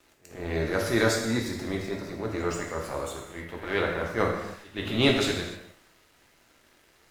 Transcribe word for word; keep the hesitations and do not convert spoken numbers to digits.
eh, de aceiras y diecisiete mil ciento cincuenta y dos de calzadas. El proyecto prevé la creación de quinientas